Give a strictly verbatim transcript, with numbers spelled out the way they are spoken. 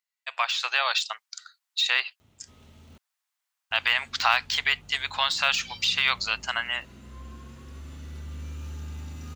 E başladı yavaştan. Şey... Yani benim takip ettiği bir konser şu bu bir şey yok zaten hani...